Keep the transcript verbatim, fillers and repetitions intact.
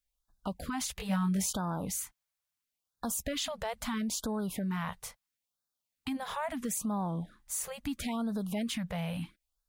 A Quest Beyond the Stars. A special bedtime story for Matt. In the heart of the small, sleepy town of Adventure Bay,